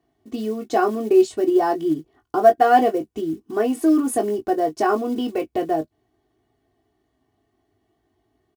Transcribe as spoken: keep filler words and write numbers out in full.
ಪಾರ್ವತಿಯು ಚಾಮುಂಡೇಶ್ವರಿಯಾಗಿ ಅವತಾರವೆತ್ತಿ ಮೈಸೂರು ಸಮೀಪದ ಚಾಮುಂಡಿ ಬೆಟ್ಟದ